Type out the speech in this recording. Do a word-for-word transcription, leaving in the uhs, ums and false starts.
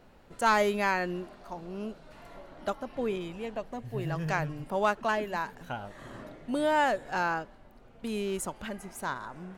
ใจงานของดร.ปุ๋ยเรียกดร.ปุ๋ยแล้วกัน เพราะว่าใกล้ละเมื่อปีสองพันสิบสาม